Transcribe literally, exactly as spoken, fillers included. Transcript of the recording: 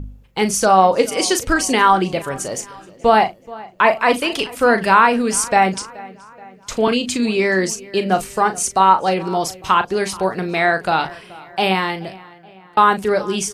And so it's it's just personality differences. But I, I think it, for a guy who has spent twenty-two years in the front spotlight of the most popular sport in America and gone through at least